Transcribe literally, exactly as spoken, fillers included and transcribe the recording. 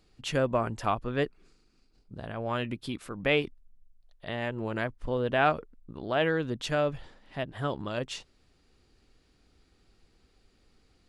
chub on top of it that I wanted to keep for bait. And when I pulled it out, the letter, the chub hadn't helped much.